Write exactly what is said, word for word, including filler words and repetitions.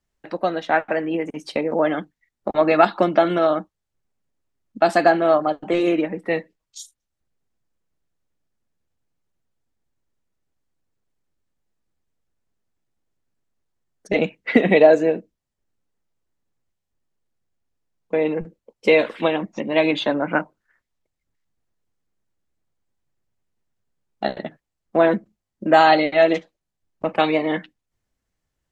Después cuando ya rendís decís, che, qué bueno. Como que vas contando, vas sacando materias, ¿viste? Sí, gracias. Bueno, che, bueno, tendrá que ir yendo ya. Dale. Bueno, dale, dale. Vos también, ¿eh?